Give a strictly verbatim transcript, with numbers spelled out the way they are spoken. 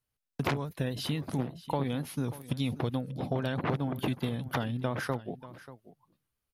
最多在新宿高圆寺附近活动，后来活动据点转移到涉谷。